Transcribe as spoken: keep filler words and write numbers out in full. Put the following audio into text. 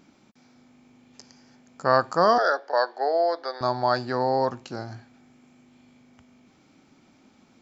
какая погода на майорке